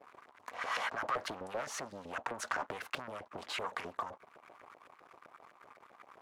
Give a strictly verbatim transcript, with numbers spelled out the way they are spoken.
Naproti mně sedí japonská pěvkyně Michio Keiko.